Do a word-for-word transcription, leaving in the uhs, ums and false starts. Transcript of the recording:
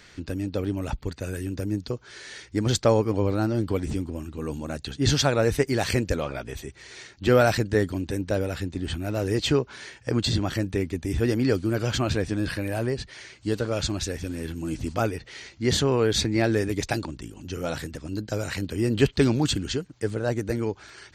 Ayuntamiento, abrimos las puertas del ayuntamiento y hemos estado gobernando en coalición con, con los morachos. Y eso se agradece y la gente lo agradece. Yo veo a la gente contenta, veo a la gente ilusionada. De hecho, hay muchísima gente que te dice, oye, Emilio, que una cosa son las elecciones generales y otra cosa son las elecciones municipales. Y eso es señal de, de que están contigo. Yo veo a la gente contenta, veo a la gente bien. Yo tengo mucha ilusión. Es verdad que tengo